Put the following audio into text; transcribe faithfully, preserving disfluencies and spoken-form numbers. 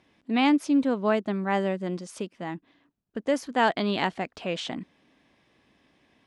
The man seemed to avoid them rather than to seek them, but this without any affectation.